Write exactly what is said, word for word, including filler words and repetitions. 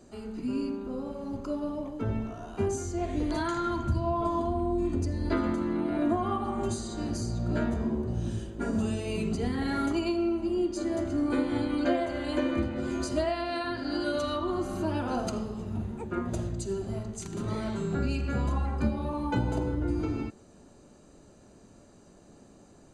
People go, I said now go down, oh just go way down in Egypt land and tell old Pharaoh to let my people go.